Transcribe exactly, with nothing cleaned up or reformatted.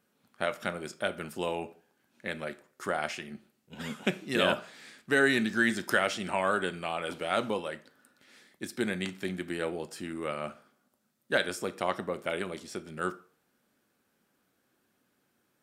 have kind of this ebb and flow and like crashing. Mm-hmm. you yeah. know, varying degrees of crashing hard and not as bad, but like it's been a neat thing to be able to, uh, yeah, just like talk about that. You know, like you said, the Nerf